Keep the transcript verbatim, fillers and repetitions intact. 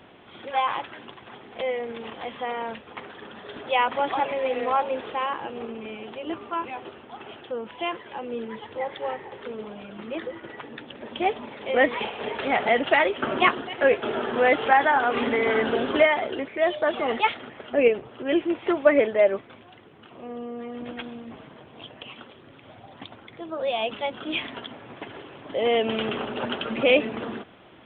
svært. Øhm, altså, jeg bor sammen med min mor og min far og min øh, lillebror på fem, og min storebror på øh, nitten. Okay. Øh, ja, er du færdig? Ja. Okay. Må jeg spørge dig om øh, nogle flere, lidt flere spørgsmål? Ja. Okay. Hvilken superhelt er du? Mm, det ved jeg ikke rigtig. Øhm, okay.